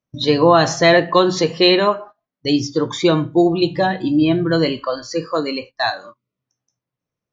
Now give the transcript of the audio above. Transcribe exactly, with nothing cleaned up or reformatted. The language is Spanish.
Llegó a ser consejero de Instrucción Pública y miembro del Consejo del Estado.